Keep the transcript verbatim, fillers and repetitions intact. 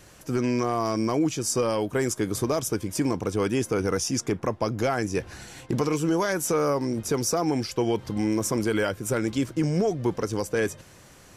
научится украинское государство эффективно противодействовать российской пропаганде. И подразумевается тем самым, что вот на самом деле официальный Киев и мог бы противостоять